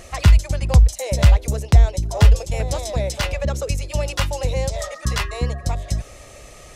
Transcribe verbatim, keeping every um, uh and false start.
How you think you really gon' pretend like you wasn't down and you hold him again? Plus when you give it up so easy, you ain't even fooling him. If you did it then, then you probably